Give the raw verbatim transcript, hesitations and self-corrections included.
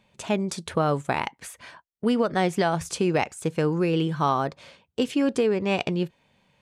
ten to twelve reps. We want those last two reps to feel really hard. If you're doing it and you've